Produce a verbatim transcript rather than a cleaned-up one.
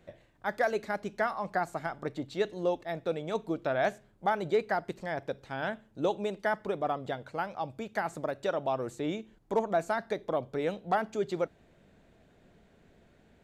อาการเลขาธิการองค์การสหประชาชาติโลกแอนโตนิโอ กูเตเรสบ้านในเย่การปิดงานติดท้าโลกมีการปลุกบารมอย่างครั้งอมพิการสำหรับเจรบารุสีโปรดได้สร้างเกิดปลอมเปลี่ยนบ้านช่วยชีวิต